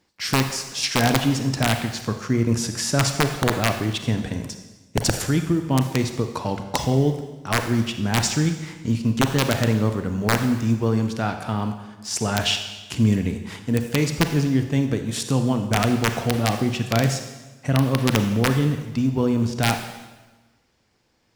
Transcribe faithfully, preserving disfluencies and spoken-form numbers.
tricks, strategies, and tactics for creating successful cold outreach campaigns. It's a free group on Facebook called Cold Outreach Mastery, and you can get there by heading over to morgandwilliams.com slash community. And if Facebook isn't your thing, but you still want valuable cold outreach advice, head on over to morgandwilliams dot com